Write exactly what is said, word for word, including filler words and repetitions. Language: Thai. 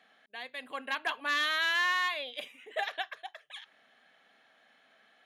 ได้เป็นคนรับดอกไม้